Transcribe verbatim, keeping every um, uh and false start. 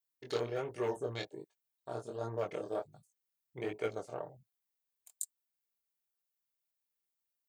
oedolion Bro Fy Mebyd a ddylanwadodd arnaf, nid yr athrawon.